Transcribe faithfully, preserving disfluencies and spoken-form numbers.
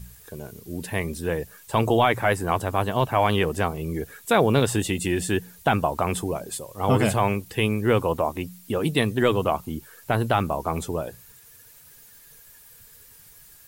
可能 Wu-Tang 之类的，从国外开始，然后才发现哦，台湾也有这样的音乐。在我那个时期，其实是蛋堡刚出来的时候，然后我是从听热狗大鸡，有一点热狗大鸡，但是蛋堡刚出来。